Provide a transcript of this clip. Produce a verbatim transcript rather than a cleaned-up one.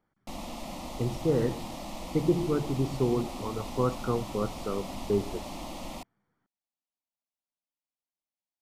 Instead, tickets were to be sold on a first-come, first-served basis.